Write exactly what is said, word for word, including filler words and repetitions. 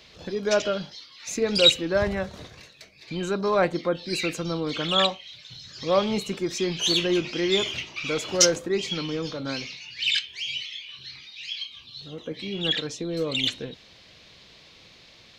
Ребята, всем до свидания. Не забывайте подписываться на мой канал. Волнистики всем передают привет. До скорой встречи на моем канале. Вот такие у меня красивые волнистые.